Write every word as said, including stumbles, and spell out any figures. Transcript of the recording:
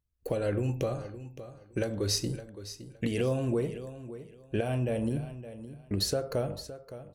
Kuala Lumpur, Lagos, Lilongwe, London, Lusaka,